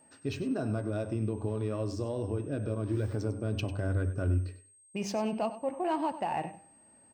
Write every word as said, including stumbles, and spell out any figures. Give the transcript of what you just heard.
És mindent meg lehet indokolni azzal, hogy ebben a gyülekezetben csak erre telik. Viszont akkor hol a határ?